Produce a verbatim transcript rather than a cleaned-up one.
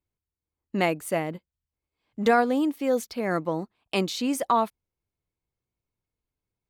Meg said. Darlene feels terrible, and she's off.